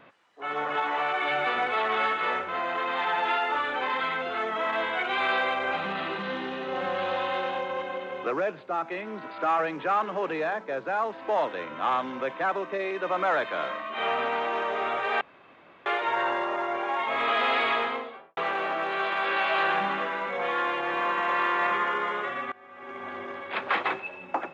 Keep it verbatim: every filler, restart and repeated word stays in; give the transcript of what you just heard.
The Red Stockings, starring John Hodiak as Al Spaulding on The Cavalcade of America.